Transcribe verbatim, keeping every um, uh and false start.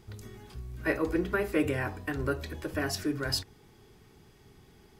I opened my Fig app and looked at the fast food restaurant.